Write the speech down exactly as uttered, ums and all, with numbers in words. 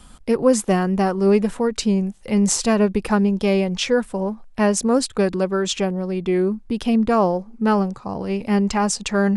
It was then that Louis the fourteenth, instead of becoming gay and cheerful, as most good livers generally do, became dull, melancholy, and taciturn,